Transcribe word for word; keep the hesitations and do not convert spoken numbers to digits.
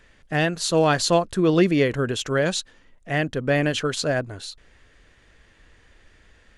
and so I sought to alleviate her distress and to banish her sadness.